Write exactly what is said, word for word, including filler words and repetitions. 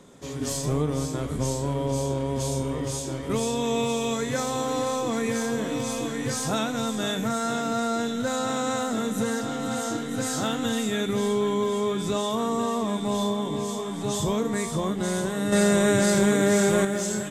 رویای همه هر لحظه همه روزامو پر میکنه